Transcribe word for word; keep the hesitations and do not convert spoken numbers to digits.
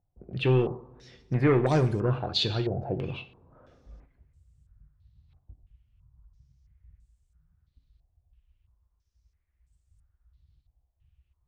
就你只有蛙泳游得好，其他泳才游得好。